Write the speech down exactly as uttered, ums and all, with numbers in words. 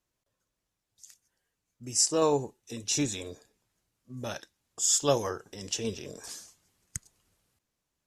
Be slow in choosing, but slower in changing.